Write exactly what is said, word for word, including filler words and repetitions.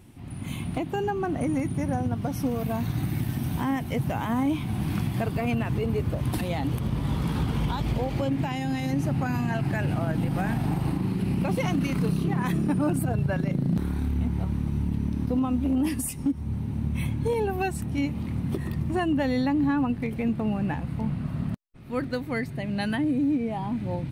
Ito naman ay literal na basura. At ito ay kargahin natin dito. Ayan. At open tayo ngayon sa pangangalkal. O, oh, diba? Kasi andito siya. Sandali. Ito. Tumambling na si Yellow Basket. Sandali lang ha. Magkikinto muna ako. For the first time na nahihiya ako.